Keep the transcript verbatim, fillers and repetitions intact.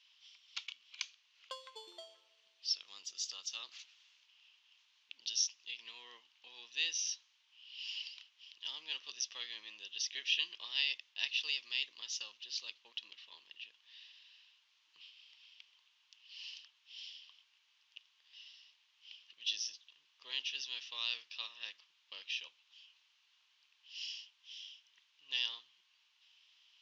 So once it starts up, just ignore all of this. I'm going to put this program in the description. I actually have made it myself, just like Ultimate File Manager. Which is Gran Turismo five Car Hack Workshop. Now,